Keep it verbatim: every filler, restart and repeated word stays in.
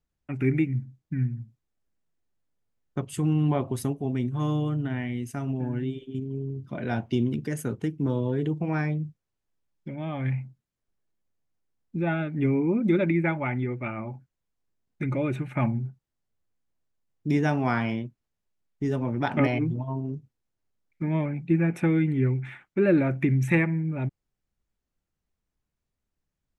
Hướng tới mình. Ừ. Tập trung vào cuộc sống của mình hơn này, xong Ừ. rồi đi gọi là tìm những cái sở thích mới đúng không anh? Đúng rồi, ra nhớ nhớ là đi ra ngoài nhiều vào, đừng có ở trong phòng. Đi ra ngoài, đi ra ngoài với bạn bè Ừ, đúng không? đúng rồi, đi ra chơi nhiều, với lại là tìm xem là